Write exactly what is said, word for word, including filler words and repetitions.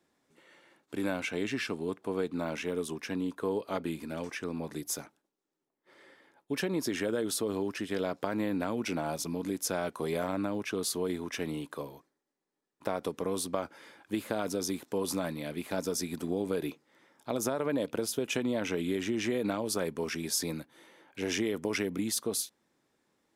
Prináša Ježišovu odpoveď na žiadosť učeníkov, aby ich naučil modliť sa. Učeníci žiadajú svojho učiteľa: Pane, nauč nás modliť sa, ako ja naučil svojich učeníkov. Táto prosba vychádza z ich poznania, vychádza z ich dôvery, ale zároveň aj presvedčenia, že Ježiš je naozaj Boží syn, že žije v Božej blízkosti